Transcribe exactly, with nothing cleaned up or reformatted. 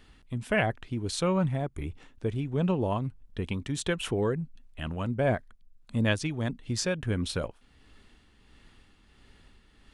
In fact, he was so unhappy that he went along, taking two steps forward and one back. And as he went, he said to himself,